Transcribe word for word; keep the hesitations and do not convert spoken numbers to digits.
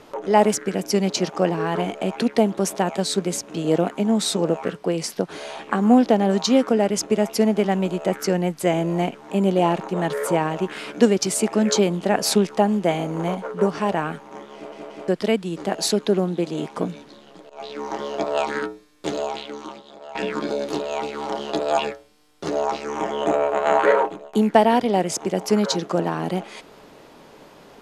La respirazione circolare è tutta impostata su respiro e non solo per questo, ha molte analogie con la respirazione della meditazione zen e nelle arti marziali, dove ci si concentra sul tanden, lo hara, tre dita sotto l'ombelico. Imparare la respirazione circolare